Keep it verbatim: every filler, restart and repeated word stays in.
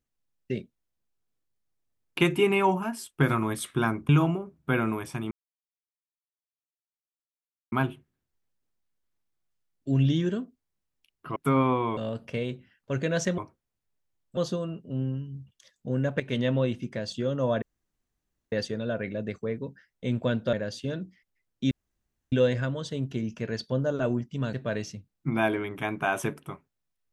Sí. ¿Qué tiene hojas, pero no es planta? Lomo, pero no es animal. ¿Un libro? Correcto. Ok. ¿Por qué no hacemos un, un- una pequeña modificación o variación a las reglas de juego en cuanto a generación y lo dejamos en que el que responda la última, ¿qué te parece? Dale, me encanta, acepto.